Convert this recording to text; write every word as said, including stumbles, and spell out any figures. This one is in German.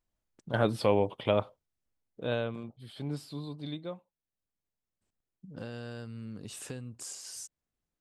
Ja, das war aber auch klar. Ähm, wie findest du so die Liga? Ähm, ich finde